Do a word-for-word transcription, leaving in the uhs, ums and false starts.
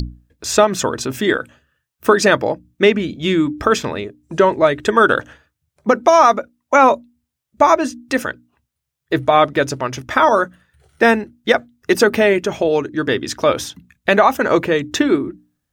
some sorts of fear. For example, maybe you, personally, don't like to murder. But Bob, well, Bob is different. If Bob gets a bunch of power, then, yep, it's okay to hold your babies close. And often okay, too,